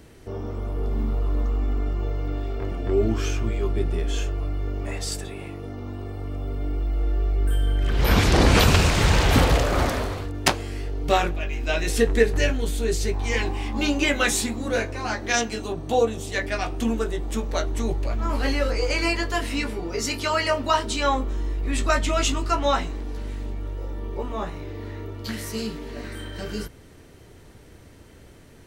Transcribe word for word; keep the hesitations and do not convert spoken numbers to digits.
Eu ouço e obedeço, mestre. Barbaridade! Se perdermos o Ezequiel, ninguém mais segura aquela gangue do Boris e aquela turma de chupa-chupa. Não, Galil, ele ainda tá vivo. O Ezequiel, ele é um guardião. E os guardiões nunca morrem. Ou morrem. Não sei. Talvez...